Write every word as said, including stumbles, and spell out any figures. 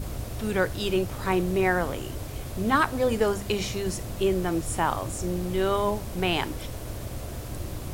food or eating primarily, not really those issues in themselves. No, ma'am.